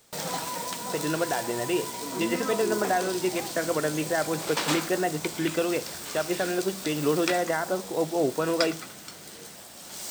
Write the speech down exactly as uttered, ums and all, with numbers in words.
Page number डाल देना, ठीक है। जैसे पेज नंबर डाल दो, नीचे गेट स्टार्ट का बटन दिख रहा है, आपको इस पर क्लिक करना है। जैसे क्लिक करोगे तो आपके सामने कुछ पेज लोड हो जाएगा, जहाँ पर आपको ओपन होगा इस